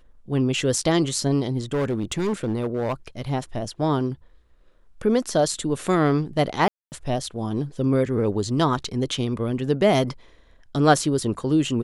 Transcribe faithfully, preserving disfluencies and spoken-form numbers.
when Monsieur Stangerson and his daughter returned from their walk at half past one, permits us to affirm that at half past one the murderer was not in the chamber under the bed, unless he was in collusion with